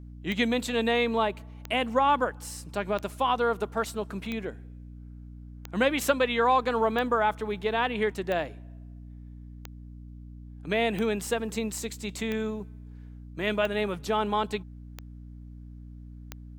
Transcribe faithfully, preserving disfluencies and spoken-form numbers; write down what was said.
You can mention a name like Ed Roberts, I'm talking about the father of the personal computer. Or maybe somebody you're all going to remember after we get out of here today. A man who in seventeen sixty-two, a man by the name of John Montague,